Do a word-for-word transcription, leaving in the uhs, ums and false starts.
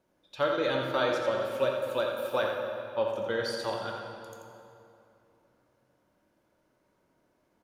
Totally unfazed by the flap, flap, flap of the burst timer.